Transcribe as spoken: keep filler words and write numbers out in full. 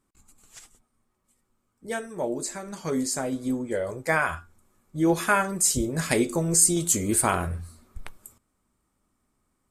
因母親去世要養家，要慳錢喺公司煮飯